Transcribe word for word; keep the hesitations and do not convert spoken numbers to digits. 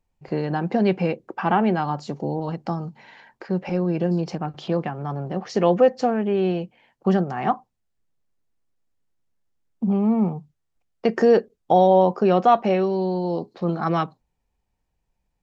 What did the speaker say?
그 남편이 배, 바람이 나가지고 했던 그 배우 이름이 제가 기억이 안 나는데 혹시 러브 액츄얼리 보셨나요? 음. 근데 그, 어, 그 여자 배우 분 아마